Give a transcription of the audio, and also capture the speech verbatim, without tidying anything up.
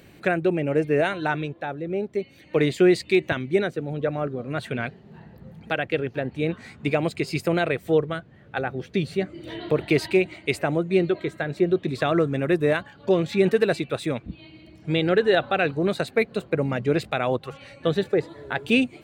lucrando menores de edad, lamentablemente. Por eso es que también hacemos un llamado al gobierno nacional para que replanteen, digamos, que exista una reforma a la justicia, porque es que estamos viendo que están siendo utilizados los menores de edad conscientes de la situación. Menores de edad para algunos aspectos, pero mayores para otros. Entonces, pues aquí